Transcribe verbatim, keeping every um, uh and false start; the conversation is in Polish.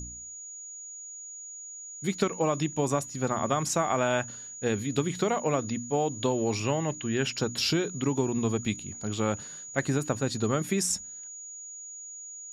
Victor Oladipo za Stevena Adamsa, ale do Victora Oladipo dołożono tu jeszcze trzy drugorundowe piki. Także taki zestaw leci do Memphis.